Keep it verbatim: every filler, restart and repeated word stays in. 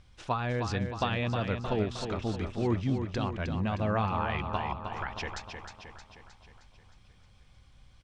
Fires and buy another coal scuttle before you dot another I, Bob Cratchit.